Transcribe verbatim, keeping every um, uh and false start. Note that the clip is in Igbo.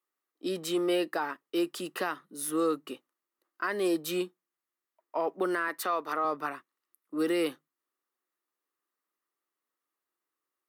Iji mee ka ekike a zuo oke, a na-eji ọkpụ na-acha ọbara ọbara were